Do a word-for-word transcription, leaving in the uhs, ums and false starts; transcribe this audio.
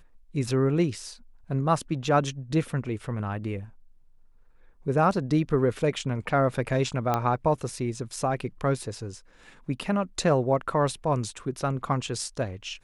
is a release and must be judged differently from an idea. Without a deeper reflection and clarification of our hypotheses of psychic processes, we cannot tell what corresponds to its unconscious stage,